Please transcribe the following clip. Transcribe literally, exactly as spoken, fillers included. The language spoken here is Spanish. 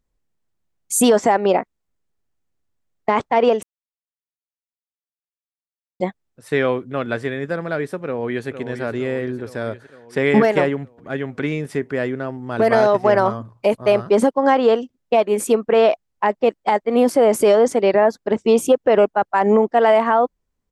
Sí, o sea, mira, va a estar y el... Sí, o- no, la Sirenita no me la he visto, pero obvio sé quién es Ariel, o sea, sé que Bueno, hay un, hay un príncipe, hay una malvada que bueno, se bueno, llama... este Ajá. empieza con Ariel, que Ariel siempre ha, que- ha tenido ese deseo de salir a la superficie, pero el papá nunca la ha dejado